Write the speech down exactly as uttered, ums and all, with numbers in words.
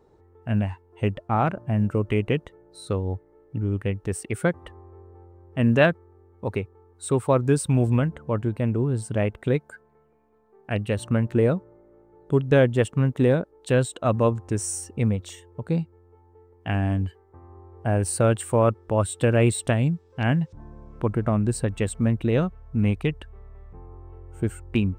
and hit R and rotate it, so you will get this effect. And that, okay, so for this movement, what you can do is right click, adjustment layer, put the adjustment layer just above this image, okay, and I'll search for posterize time and put it on this adjustment layer, make it fifteen.